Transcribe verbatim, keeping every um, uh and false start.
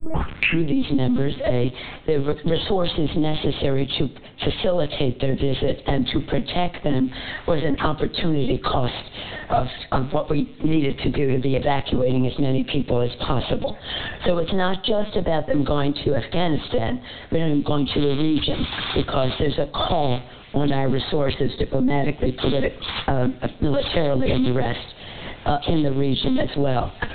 through these members a the resources necessary to facilitate their visit and to protect them was an opportunity cost of, of what we needed to do to be evacuating as many people as possible. So it's not just about them going to Afghanistan, but them going to the region, because there's a call on our resources diplomatically, politically, uh, militarily, and the rest uh, in the region as well.